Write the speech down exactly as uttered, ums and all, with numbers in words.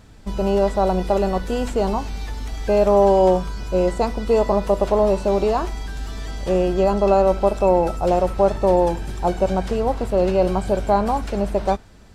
Hemos tenido esa lamentable noticia, ¿no? Pero eh, se han cumplido con los protocolos de seguridad, eh, llegando al aeropuerto, al aeropuerto alternativo, que sería el más cercano, que en este caso